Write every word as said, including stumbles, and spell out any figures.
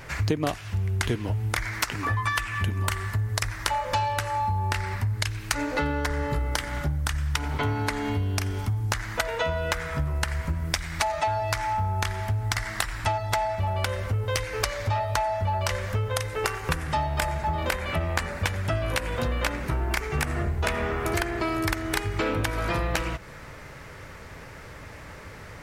Tema, tema, tema, tema.